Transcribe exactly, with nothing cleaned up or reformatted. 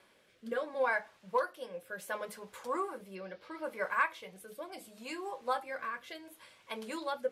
No more working for someone to approve of you and approve of your actions. As long as you love your actions and you love the